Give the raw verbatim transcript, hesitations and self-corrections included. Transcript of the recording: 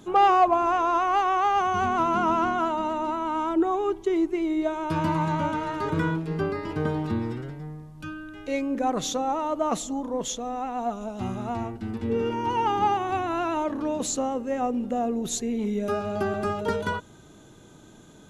mawano cidia engarzada su rosa, la rosa de Andalucía.